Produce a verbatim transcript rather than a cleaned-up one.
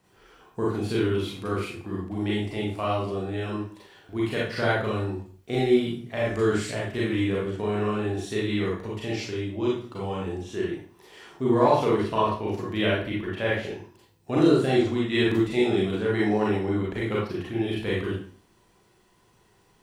were considered a subversive group. We maintained files on them. We kept track on any adverse activity that was going on in the city or potentially would go on in the city. We were also responsible for V I P protection. One of the things we did routinely was every morning we would pick up the two newspapers